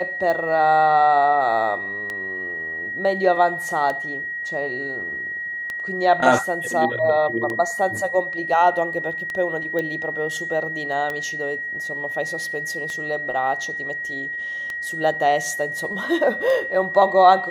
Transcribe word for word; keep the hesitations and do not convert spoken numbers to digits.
per uh, medio avanzati, cioè il- quindi è Ah, sì, abbastanza, più- abbastanza complicato, anche perché poi è uno di quelli proprio super dinamici dove insomma fai sospensioni sulle braccia, ti metti sulla testa, insomma è un poco anche